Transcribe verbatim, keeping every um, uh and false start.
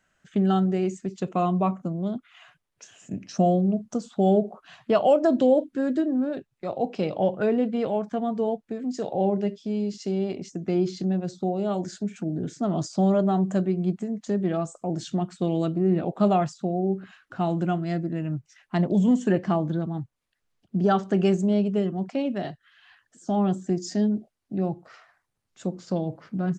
Finlandiya, İsviçre falan baktın mı çoğunlukta soğuk. Ya orada doğup büyüdün mü? Ya okey. O öyle bir ortama doğup büyüyünce oradaki şeye işte değişime ve soğuğa alışmış oluyorsun ama sonradan tabii gidince biraz alışmak zor olabilir ya. O kadar soğuğu kaldıramayabilirim. Hani uzun süre kaldıramam. Bir hafta gezmeye giderim okey de sonrası için yok. Çok soğuk. Ben